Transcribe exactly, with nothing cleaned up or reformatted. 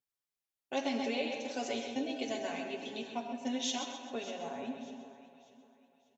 Roedd e'n grêt achos aethon ni gyda nain i brynu popeth yn y siop, waenodd ai.